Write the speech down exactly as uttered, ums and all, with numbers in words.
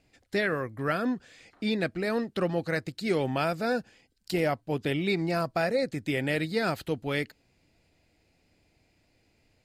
Terrorgram είναι πλέον τρομοκρατική ομάδα και αποτελεί μια απαραίτητη ενέργεια αυτό που έκανε